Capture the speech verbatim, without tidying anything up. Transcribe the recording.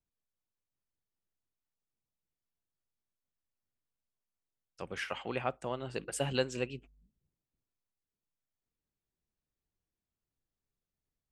طب اشرحوا لي حتى، وانا تبقى سهل انزل اجيبه.